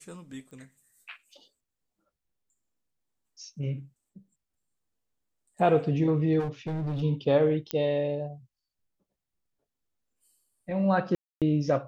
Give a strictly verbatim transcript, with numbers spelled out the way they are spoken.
enfiando o bico, né? Sim. Cara, outro dia eu vi o filme do Jim Carrey, que é. É um lá que eles